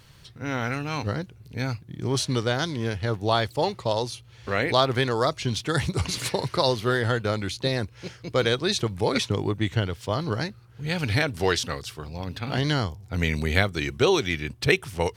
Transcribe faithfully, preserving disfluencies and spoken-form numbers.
Yeah, I don't know. Right? Yeah. You listen to that and you have live phone calls. Right. A lot of interruptions during those phone calls, very hard to understand. But at least a voice note would be kind of fun, right? We haven't had voice notes for a long time. I know. I mean, we have the ability to take vo-